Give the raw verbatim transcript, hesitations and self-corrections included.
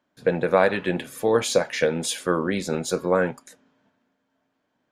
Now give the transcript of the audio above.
has been divided into four sections for reasons of length.